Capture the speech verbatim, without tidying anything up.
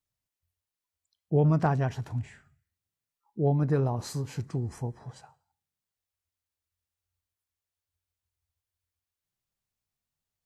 我们大家是同学，我们的老师是诸佛菩萨。